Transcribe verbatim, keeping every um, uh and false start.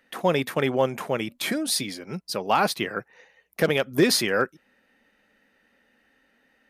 twenty twenty-one twenty-two season, so last year, coming up this year,